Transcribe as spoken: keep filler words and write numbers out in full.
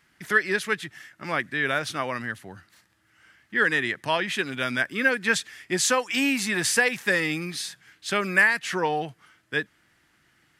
Three, this what you, I'm like, dude, that's not what I'm here for. You're an idiot, Paul. You shouldn't have done that. You know, just it's so easy to say things so natural that